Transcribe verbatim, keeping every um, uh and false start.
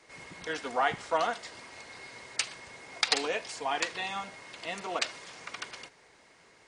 Here's the right front. Pull it, slide it down, and the left.